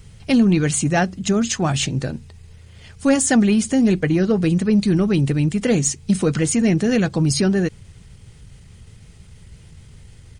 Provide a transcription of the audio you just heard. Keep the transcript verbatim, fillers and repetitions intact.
en la Universidad George Washington. Fue asambleísta en el periodo veinte veintiuno a veinte veintitrés y fue presidente de la Comisión de